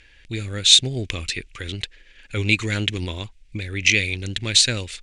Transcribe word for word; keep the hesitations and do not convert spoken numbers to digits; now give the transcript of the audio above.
We are a small party at present, only Grandmamma, Mary Jane, and myself.